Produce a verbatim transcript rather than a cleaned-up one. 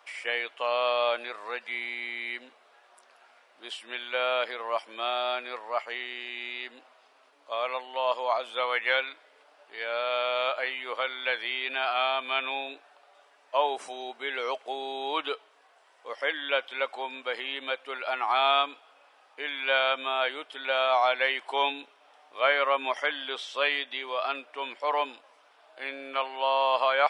الشيطان الرجيم بسم الله الرحمن الرحيم قال الله عز وجل يا أيها الذين آمنوا أوفوا بالعقود أحلت لكم بهيمة الأنعام إلا ما يتلى عليكم غير محل الصيد وأنتم حرم إن الله